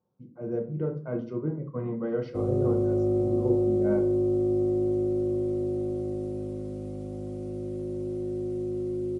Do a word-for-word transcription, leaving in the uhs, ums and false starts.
بی‌ادبی را تجربه می‌کنیم و یا شاهد آن هستیم رخ می‌دهد.